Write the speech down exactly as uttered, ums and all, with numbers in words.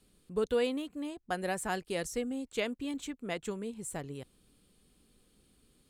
Botvinnik نے پندرہ سال کے عرصے میں چیمپئن شپ میچوں میں حصہ لیا۔